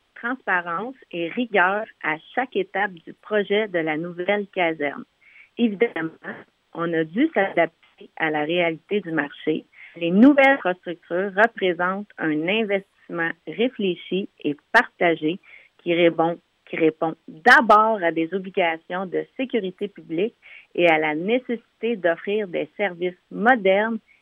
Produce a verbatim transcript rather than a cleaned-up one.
transparence et rigueur à chaque étape du projet de la nouvelle caserne. Évidemment, on a dû s'adapter à la réalité du marché. Les nouvelles infrastructures représentent un investissement réfléchi et partagé qui répond, qui répond d'abord à des obligations de sécurité publique et à la nécessité d'offrir des services modernes